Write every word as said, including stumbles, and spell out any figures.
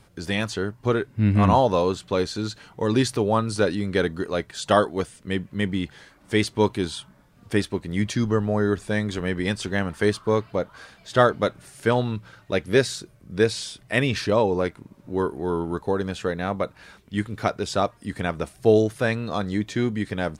is the answer. Put it mm-hmm. on all those places, or at least the ones that you can get a like. Start with maybe maybe Facebook is Facebook and YouTube are more your things, or maybe Instagram and Facebook. But start, but film like this. This any show like we're we're recording this right now, but you can cut this up. You can have the full thing on YouTube. You can have